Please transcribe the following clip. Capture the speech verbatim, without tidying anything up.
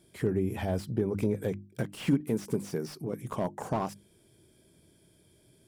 Security has been looking at a, acute instances, what you call cross